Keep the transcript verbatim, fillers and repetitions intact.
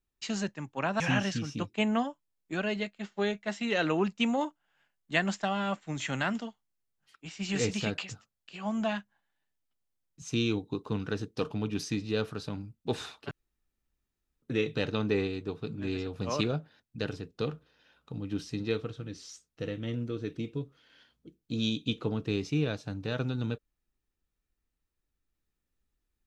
de temporada, y ahora sí, sí, resultó sí. que no, y ahora ya que fue casi a lo último, ya no estaba funcionando. Y sí, yo sí dije, ¿qué, Exacto. qué onda? Sí, o co- con un receptor como Justice Jefferson, uf, que- de, perdón, de, de, ofe- De de receptor. ofensiva, de receptor, como Justin Jefferson es tremendo ese tipo. Y, y como te decía, Sandy Arnold no me